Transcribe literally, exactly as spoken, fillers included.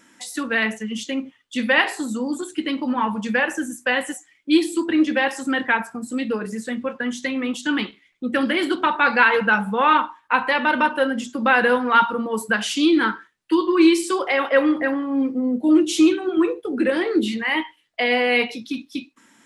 silvestre. A gente tem diversos usos que têm como alvo diversas espécies e suprem diversos mercados consumidores. Isso é importante ter em mente também. Então, desde o papagaio da avó até a barbatana de tubarão lá para o moço da China, tudo isso é, é, um, é um, um contínuo muito grande, né? É, que, que, que